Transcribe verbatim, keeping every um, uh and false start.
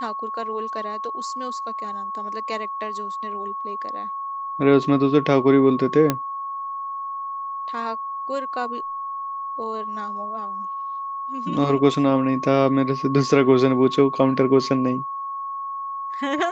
ठाकुर का रोल करा है, तो उसमें उसका क्या नाम था, मतलब कैरेक्टर जो उसने रोल प्ले करा है। अरे उसमें तो उसे ठाकुर ही बोलते थे। ठाकुर का भी और नाम होगा। और कुछ नाम नहीं था। मेरे से दूसरा क्वेश्चन पूछो, काउंटर क्वेश्चन नहीं।